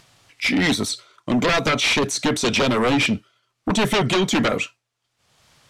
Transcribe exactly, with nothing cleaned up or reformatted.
Jesus, I'm glad that shit skips a generation. What do you feel guilty about?